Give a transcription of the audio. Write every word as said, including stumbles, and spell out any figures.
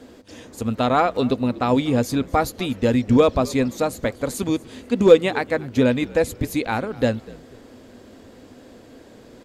Sementara untuk mengetahui hasil pasti dari dua pasien suspek tersebut, keduanya akan menjalani tes P C R dan